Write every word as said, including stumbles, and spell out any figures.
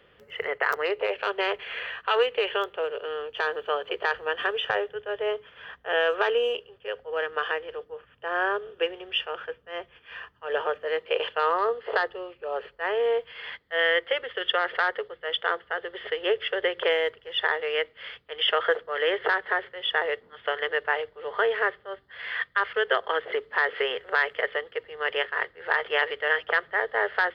شده دمای تهرانه. هوای تهران تا چند روز آتی تقریبا همین شرایطو داره، ولی اینکه غبار محلی رو گفتم، ببینیم شاخص حال حاضر تهران صد و یازده، طی بیست و چهار ساعت گذشته هم صد و بیست و یک شده که دیگه شرایط، یعنی شاخص بالای صد هست، شرایط مسالمه برای گروه های حساس، افراد آسیب پذیر و کسانی که بیماری قلبی و ریوی دارن کمتر در فصل